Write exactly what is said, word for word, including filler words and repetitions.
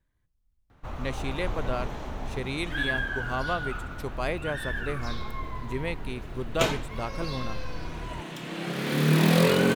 ਨਸ਼ੀਲੇ ਪਦਾਰਥ ਸਰੀਰ ਦੀਆਂ ਗੁਹਾਵਾਂ ਵਿੱਚ ਛੁਪਾਏ ਜਾ ਸਕਦੇ ਹਨ, ਜਿਵੇਂ ਕਿ ਗੁਦਾ ਵਿੱਚ ਦਾਖਲ ਹੋਣਾ।